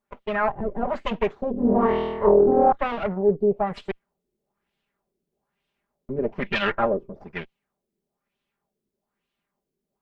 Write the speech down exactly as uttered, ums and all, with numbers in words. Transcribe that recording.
You know, I, I just think that he's more of your defense. I'm going to kick in, or Alice wants to give